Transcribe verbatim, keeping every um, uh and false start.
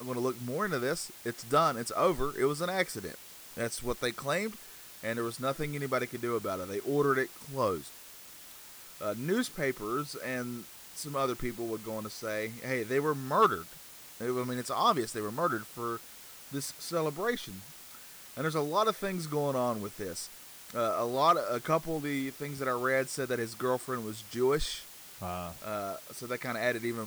I'm going to look more into this. It's done. It's over. It was an accident. That's what they claimed, and there was nothing anybody could do about it. They ordered it closed. Uh, newspapers and some other people would go on to say, hey, they were murdered. I mean, it's obvious they were murdered for this celebration. And there's a lot of things going on with this. Uh, a lot, of, a couple of the things that I read said that his girlfriend was Jewish. Uh, uh, so that kind of added even